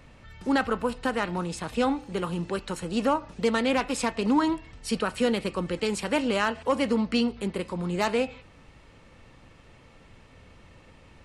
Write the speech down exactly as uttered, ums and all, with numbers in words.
Una propuesta de armonización de los impuestos cedidos, de manera que se atenúen situaciones de competencia desleal o de dumping entre comunidades